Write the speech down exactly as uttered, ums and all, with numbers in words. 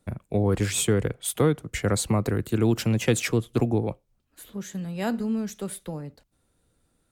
о режиссере стоит вообще рассматривать или лучше начать с чего-то другого? Слушай, ну я думаю, что стоит.